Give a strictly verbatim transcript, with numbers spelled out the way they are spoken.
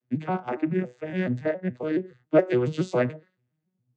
because I could be a fan technically, but it was just like